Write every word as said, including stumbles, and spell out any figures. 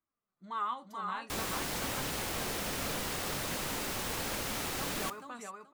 uma autoanálise. Então, eu passo